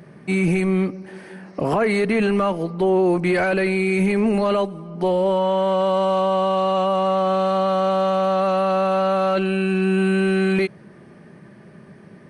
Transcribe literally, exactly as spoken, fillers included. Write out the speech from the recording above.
غير المغضوب عليهم ولا الضالين.